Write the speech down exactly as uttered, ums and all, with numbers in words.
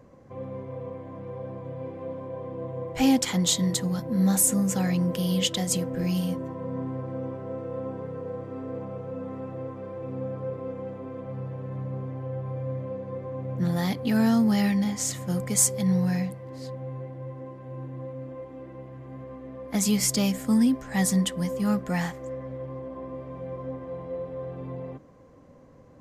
Pay attention to what muscles are engaged as you breathe. Let your awareness focus inwards as you stay fully present with your breath.